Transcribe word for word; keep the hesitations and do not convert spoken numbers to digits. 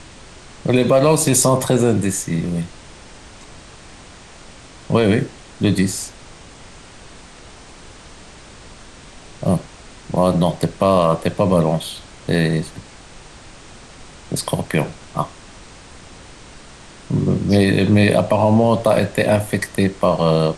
Les balances, ils sont très indécis, oui. Oui, oui, le dix. Ah. Bon, non, t'es pas, t'es pas balance. T'es t'es scorpion. Ah. Mais, mais apparemment, t'as été infecté par, euh,